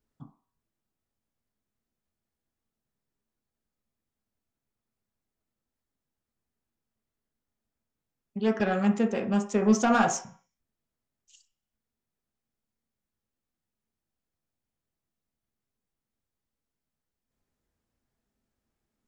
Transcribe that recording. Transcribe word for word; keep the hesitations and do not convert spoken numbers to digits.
Es lo que realmente te, más te gusta más.